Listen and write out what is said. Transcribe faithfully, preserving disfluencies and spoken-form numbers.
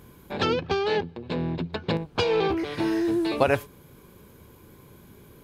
But if